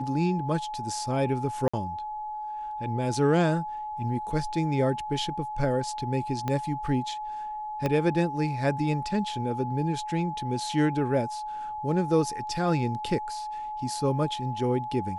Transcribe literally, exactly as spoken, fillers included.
leaned much to the side of the Fronde, and Mazarin, in requesting the Archbishop of Paris to make his nephew preach, had evidently had the intention of administering to Monsieur de Retz one of those Italian kicks he so much enjoyed giving.